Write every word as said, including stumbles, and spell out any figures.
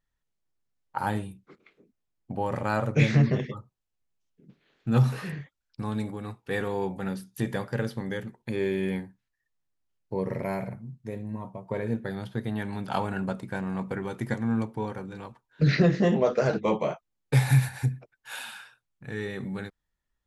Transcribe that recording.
Ay, borrar del mapa. No, no ninguno. Pero bueno, sí tengo que responder. Eh, borrar del mapa. ¿Cuál es el país más pequeño del mundo? Ah, bueno, el Vaticano, no, pero el Vaticano no lo puedo borrar del mapa. Matas al papá. Eh, bueno,